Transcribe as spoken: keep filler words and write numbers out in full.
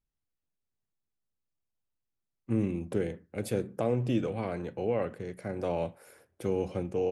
嗯，对，而且当地的话，你偶尔可以看到，就很多